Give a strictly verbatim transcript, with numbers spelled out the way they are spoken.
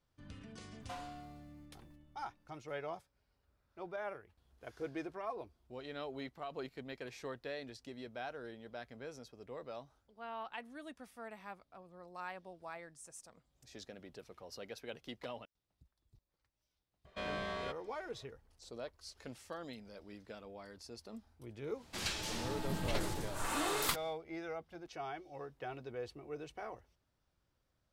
Ah, comes right off. No battery. That could be the problem. Well, you know, we probably could make it a short day and just give you a battery and you're back in business with a doorbell. Well, I'd really prefer to have a reliable wired system. She's going to be difficult, so I guess we got to keep going. There are wires here. So that's confirming that we've got a wired system. We do. Where do those wires go? They go either up to the chime or down to the basement where there's power.